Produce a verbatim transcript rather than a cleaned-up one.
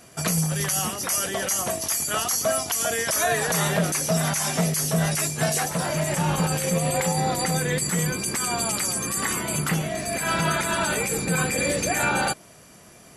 Hare Ram, Hare Ram, Ram Ram, Hare Hare, Hare Krishna, Krishna Krishna.